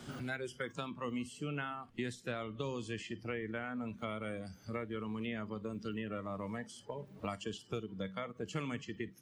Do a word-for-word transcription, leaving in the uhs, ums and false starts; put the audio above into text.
Ne respectăm promisiunea. Este al douăzeci și treilea an în care Radio România vă dă întâlnire la Romexpo, la acest târg de carte, cel mai citit